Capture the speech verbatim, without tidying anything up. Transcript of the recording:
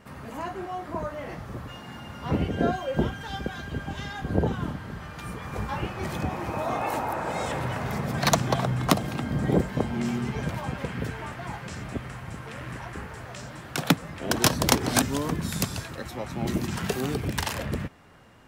It had the one cord in it. I didn't know if... I'm talking about the power cord. I didn't get the one cord in it. All this is Xbox One.